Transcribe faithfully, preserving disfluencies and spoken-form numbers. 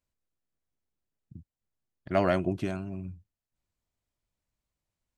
Lâu rồi em cũng chưa ăn.